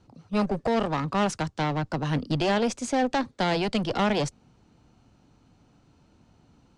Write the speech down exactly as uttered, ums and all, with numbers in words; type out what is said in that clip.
jonkun korvaan kalskahtaa vaikka vähän idealistiselta tai jotenkin arjesta